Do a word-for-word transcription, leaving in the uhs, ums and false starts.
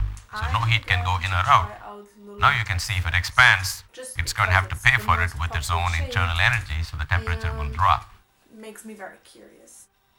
so no heat can go in or out. Now you can see if it expands, it's going to have to pay for it with its own internal energy, so the temperature will drop. Makes me very curious.